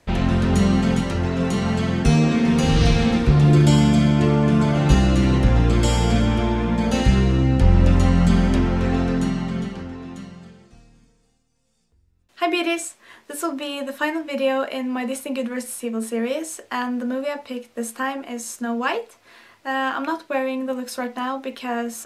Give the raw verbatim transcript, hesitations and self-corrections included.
Hi beauties! This will be the final video in my Disney Good versus. Evil series, and the movie I picked this time is Snow White. Uh, I'm not wearing the looks right now because